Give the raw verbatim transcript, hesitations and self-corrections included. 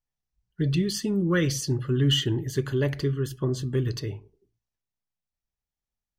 Reducing waste and pollution is a collective responsibility.